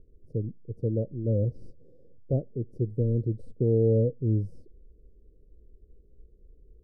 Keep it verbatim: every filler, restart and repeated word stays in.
it's a, it's a lot less, but its advantage score is